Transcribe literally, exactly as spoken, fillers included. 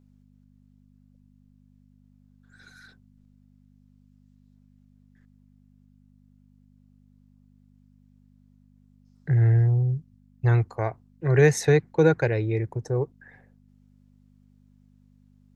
うーん。なんか、俺末っ子だから言えること